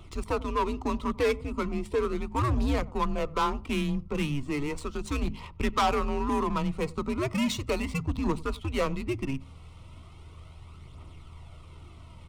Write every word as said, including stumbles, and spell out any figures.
C'è stato un nuovo incontro tecnico al Ministero dell'Economia con banche e imprese. Le associazioni preparano un loro manifesto per la crescita, l'esecutivo sta studiando i decreti